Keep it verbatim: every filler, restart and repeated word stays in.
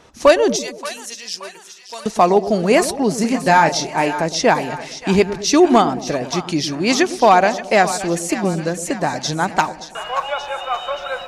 Foi no dia quinze de julho, quando falou com exclusividade a Itatiaia e repetiu o mantra de que Juiz de Fora é a sua segunda cidade natal.